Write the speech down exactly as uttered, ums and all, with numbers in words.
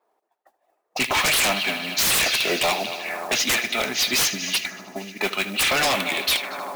Die Croissant-Girls ist aktuell darum, dass ihr rituelles Wissen nicht unwiederbringlich verloren wird.